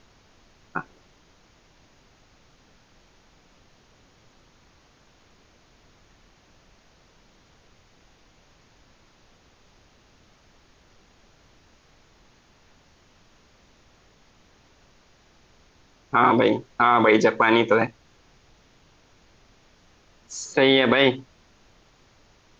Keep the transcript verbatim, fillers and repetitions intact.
हाँ भाई। हाँ भाई, जापानी तो है। सही है भाई।